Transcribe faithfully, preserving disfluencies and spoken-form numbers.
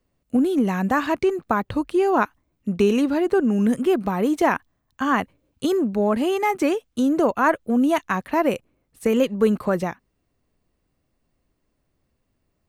ᱩᱱᱤ ᱞᱟᱸᱫᱟ ᱦᱟᱹᱴᱤᱧ ᱯᱟᱴᱷᱚᱠᱤᱭᱟᱹᱣᱟᱜ ᱰᱮᱞᱤᱵᱷᱟᱨᱤ ᱫᱚ ᱱᱩᱱᱟᱹᱜ ᱜᱮ ᱵᱟᱹᱲᱤᱡᱼᱟ ᱟᱨ ᱤᱧ ᱵᱚᱲᱦᱮ ᱮᱱᱟ ᱡᱮ ᱤᱧ ᱫᱚ ᱟᱨ ᱩᱱᱤᱭᱟᱜ ᱟᱠᱷᱲᱟ ᱨᱮ ᱥᱮᱞᱮᱫ ᱵᱟᱹᱧ ᱠᱷᱚᱡᱟ ᱾